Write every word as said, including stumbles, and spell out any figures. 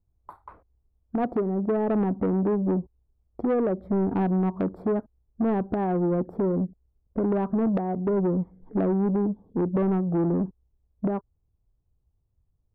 Martin Ajara Mapinduzi tye lacung ot moko cik me apar wiye acel pi lwak me bar dede layiti i boma gulu dok